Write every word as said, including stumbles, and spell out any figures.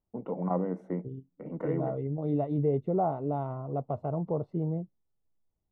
Juntos una vez, sí, Sí, es sí, la increíble. vimos y, la, y de hecho la, la, la pasaron por cine